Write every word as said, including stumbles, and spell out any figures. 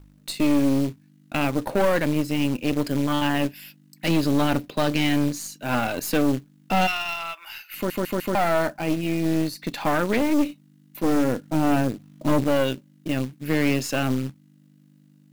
to uh, record. I'm using Ableton Live. I use a lot of plugins. Uh, so um, for, for, for, for guitar, I use Guitar Rig for uh, all the, you know, various um,